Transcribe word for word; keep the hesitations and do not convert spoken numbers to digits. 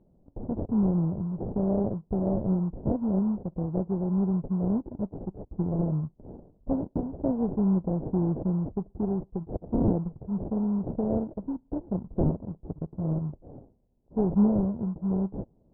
Testimony in the sale of Blair and Stedman at their regular meeting tonight at six p.m. Philip also resume negotiations with Petersburg's tribe concerning the sale of a different plot of public land. Here's more in tonight's